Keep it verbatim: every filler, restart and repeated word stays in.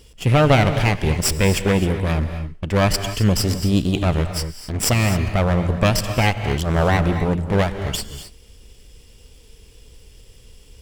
She held out a copy of a space radiogram, addressed to Missus D E Everts, and signed by one of the best factors on the lobby board of directors.